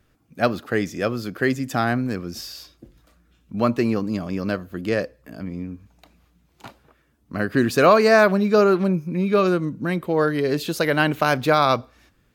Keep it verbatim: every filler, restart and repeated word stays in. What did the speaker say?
that was crazy. That was a crazy time. It was one thing you'll, you know, you'll never forget. I mean, my recruiter said, "Oh yeah, when you go to when, when you go to the Marine Corps, yeah, it's just like a nine to five job."